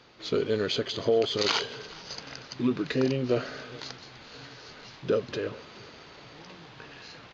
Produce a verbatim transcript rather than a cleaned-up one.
So it intersects the hole, so it's lubricating the dovetail.